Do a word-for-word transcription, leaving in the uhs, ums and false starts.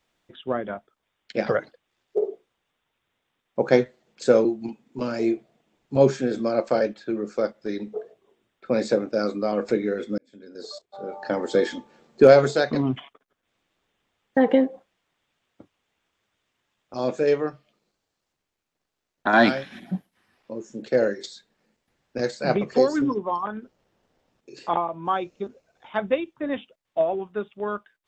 write-up. Yeah. Correct. Okay, so my motion is modified to reflect the twenty-seven thousand dollar figure as mentioned in this uh, conversation. Do I have a second? Mm-hmm. Second. All in favor? Aye. Aye. Motion carries. Next application. Before we move on, uh, Mike, have they finished all of this work?